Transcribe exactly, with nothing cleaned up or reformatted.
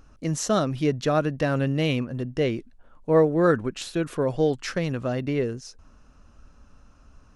In some he had jotted down a name and a date, or a word which stood for a whole train of ideas.